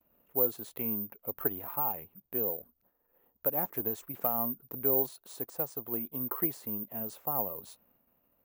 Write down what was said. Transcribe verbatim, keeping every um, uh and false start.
was esteemed a pretty high bill. But after this, we found the bills successively increasing as follows.